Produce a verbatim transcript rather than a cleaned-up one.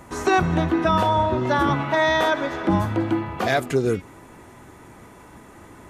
Simply 'cause our hair is long. After the